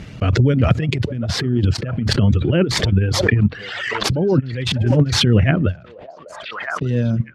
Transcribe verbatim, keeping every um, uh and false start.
out the window. I think it's been a series of stepping stones that led us to this, and small organizations don't necessarily have that. Yeah.